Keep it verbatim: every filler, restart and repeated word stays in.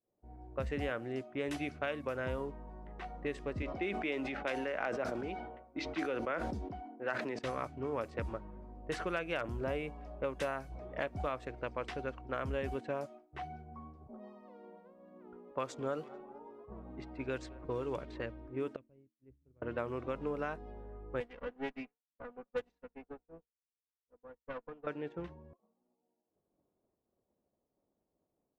कसरी हामीले PNG file बनायौं त्यसपछि त्यही पीएनजी फाइललाई आज हामी स्टिकरमा राख्ने छौं आफ्नो WhatsAppमा। त्यसको लागि हामीलाई एउटा एपको आवश्यकता पर्छ जसको नाम रहेको छ पर्सनल स्टिकर्स फर WhatsApp। यो तपाई प्ले स्टोरबाट डाउनलोड गर्नु होला। मैले अलरेडी डाउनलोड गरिसकेको छु र म यसलाई ओपन गर्ने छु।